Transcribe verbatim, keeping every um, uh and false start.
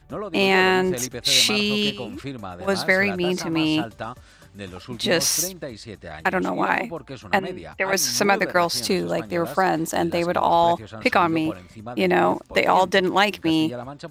and she was very mean to me. Just, I don't know why. And there was some other girls too, like they were friends, and they would all pick on me. You know, they all didn't like me.